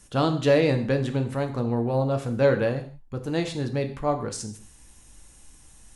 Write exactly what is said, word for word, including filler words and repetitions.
John Jay and Benjamin Franklin were well enough in their day, but the nation has made progress since